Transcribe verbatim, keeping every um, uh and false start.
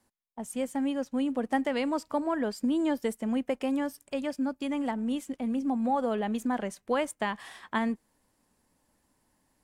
Así es, amigos, muy importante. Vemos cómo los niños desde muy pequeños, ellos no tienen la mis- el mismo modo, la misma respuesta ante